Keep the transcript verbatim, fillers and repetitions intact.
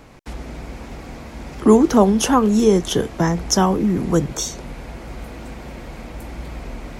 如同创业者般遭遇问题